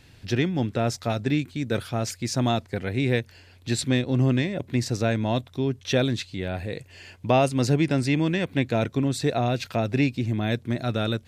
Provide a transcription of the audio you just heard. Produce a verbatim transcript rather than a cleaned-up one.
मुजरिम मुमताज़ कादरी की दरख्वास्त की समाअत कर रही है, जिसमें उन्होंने अपनी सजाए मौत को चैलेंज किया है। बाज़ मजहबी तंजीमों ने अपने कारकुनों से आज कादरी की हिमायत में अदालत